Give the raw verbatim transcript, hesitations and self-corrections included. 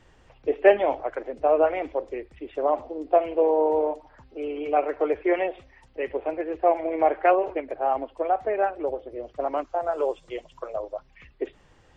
Este año acrecentado también porque si se van juntando las recolecciones, eh, pues antes estaba muy marcado que empezábamos con la pera, luego seguíamos con la manzana, luego seguíamos con la uva.